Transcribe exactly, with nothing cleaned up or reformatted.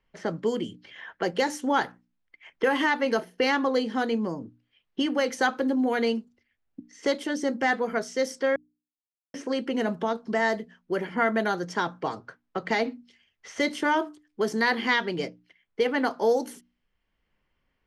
some booty. But guess what? They're having a family honeymoon. He wakes up in the morning. Citra's in bed with her sister, sleeping in a bunk bed with Herman on the top bunk. Okay? Citra was not having it. They're in an old